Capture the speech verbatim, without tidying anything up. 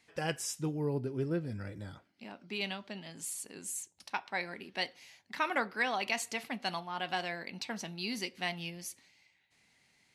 That's the world that we live in right now. Yeah, being open is is top priority. But the Commodore Grill, I guess, different than a lot of other, in terms of music venues,